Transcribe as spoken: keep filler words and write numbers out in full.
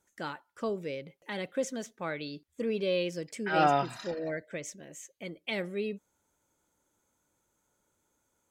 got COVID at a Christmas party three days or two days uh. before Christmas. And every